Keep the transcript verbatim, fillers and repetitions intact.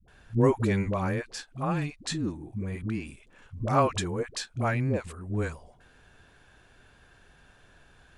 Broken by it, I too may be. Bow to it, I never will.